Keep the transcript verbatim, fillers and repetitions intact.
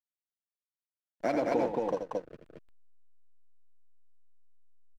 Ah d'accord.